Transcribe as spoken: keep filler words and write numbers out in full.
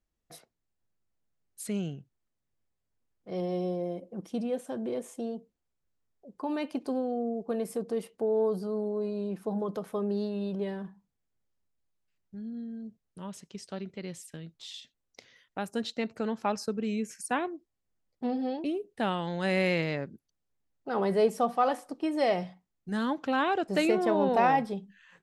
Sim. É, eu queria saber assim, como é que tu conheceu teu esposo e formou tua família? Hum, nossa, que história interessante. Bastante tempo que eu não falo sobre isso, sabe? Uhum. Então, é... Não, mas aí só fala se tu quiser. Não, claro, eu Tu se sente à tenho... vontade?